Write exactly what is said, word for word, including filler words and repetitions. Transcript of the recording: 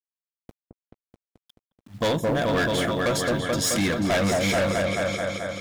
Both networks requested to see a pilot show.